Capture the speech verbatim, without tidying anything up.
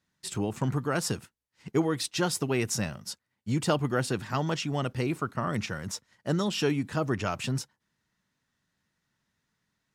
tool from Progressive. It works just the way it sounds. You tell Progressive how much you want to pay for car insurance, and they'll show you coverage options